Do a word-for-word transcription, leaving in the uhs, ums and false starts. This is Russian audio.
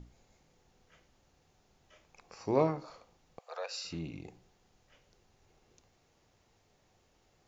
флаг россии.